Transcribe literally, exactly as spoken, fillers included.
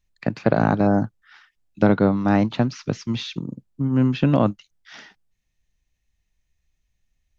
كانت فرقة على درجة مع عين شمس، بس مش م- مش النقط دي.